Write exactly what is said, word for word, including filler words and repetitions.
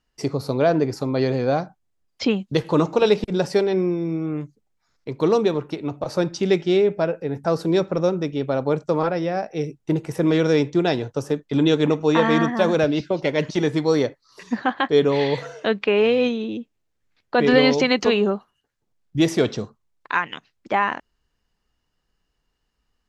hijos son grandes, que son mayores de edad. Sí, Desconozco la legislación en, en Colombia, porque nos pasó en Chile que, para, en Estados Unidos, perdón, de que para poder tomar allá eh, tienes que ser mayor de veintiún años. Entonces, el único que no podía pedir un trago ah, era mi hijo, que acá en Chile sí podía. Pero, ok. ¿Cuántos años pero, tiene tu co- hijo? dieciocho. Ah, no, ya,